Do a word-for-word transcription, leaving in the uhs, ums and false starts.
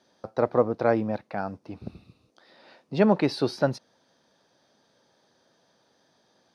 tra proprio tra i mercanti. Diciamo che sostanzialmente